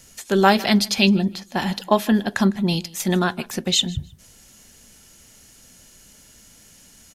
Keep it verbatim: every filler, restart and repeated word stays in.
the live entertainment that had often accompanied cinema exhibition.